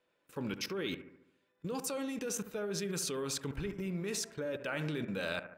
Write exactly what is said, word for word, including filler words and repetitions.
from the tree. Not only does the Therizinosaurus completely miss Claire dangling there,